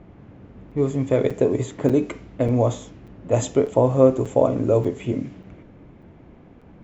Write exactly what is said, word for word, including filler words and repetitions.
He was infatuated with his colleague and was desperate for her to fall in love with him.